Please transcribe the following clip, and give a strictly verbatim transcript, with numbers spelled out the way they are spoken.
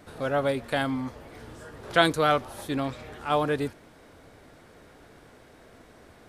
Wherever I came, trying to help, you know, I wanted it